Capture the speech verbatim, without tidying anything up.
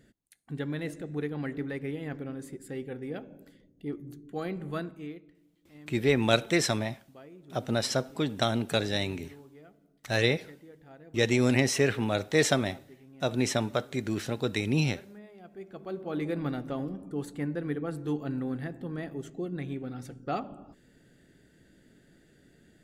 जब मैंने इसका पूरे का मल्टीप्लाई किया, यहाँ पे उन्होंने सही कर दिया कि पॉइंट वन एट कि वे मरते समय अपना सब कुछ दान कर जाएंगे। अरे यदि उन्हें सिर्फ मरते समय अपनी संपत्ति दूसरों को देनी है। मैं यहाँ पे कपल पॉलीगन बनाता हूँ तो उसके अंदर मेरे पास दो अननोन है, तो मैं उसको नहीं बना सकता।